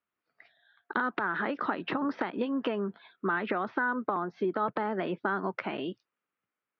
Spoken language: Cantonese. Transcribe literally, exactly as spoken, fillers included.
阿爸喺葵涌石英徑買左三磅士多啤梨返屋企